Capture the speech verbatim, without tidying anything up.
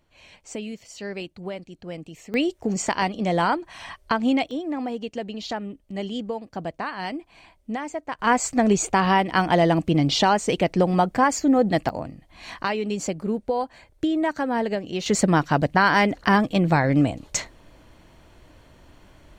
Sa Youth Survey twenty twenty-three, kung saan inalam ang hinaing ng mahigit labing siyam na libong kabataan, nasa taas ng listahan ang alalang pinansyal sa ikatlong magkasunod na taon. Ayon din sa grupo, pinakamahalagang issue sa mga kabataan ang environment.